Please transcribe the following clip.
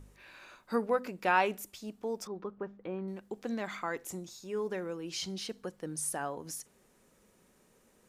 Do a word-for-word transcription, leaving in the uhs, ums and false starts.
Her work guides people to look within, open their hearts, and heal their relationship with themselves.